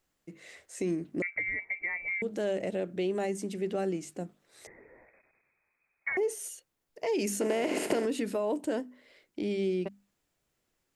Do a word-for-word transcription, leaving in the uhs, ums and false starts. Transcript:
Sim, na Buda era bem mais individualista. Mas é isso, né? Estamos de volta e